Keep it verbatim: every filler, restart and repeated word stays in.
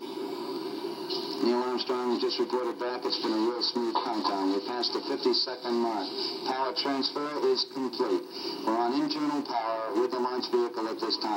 Neil Armstrong just reported back. It's been a real smooth countdown. We're past the fifty-second mark. Power transfer is complete. We're on internal power with the launch vehicle at this time.